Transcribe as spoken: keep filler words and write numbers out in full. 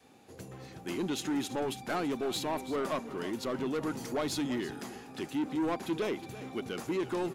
The industry's most valuable software upgrades are delivered twice a year to keep you up to date with the vehicle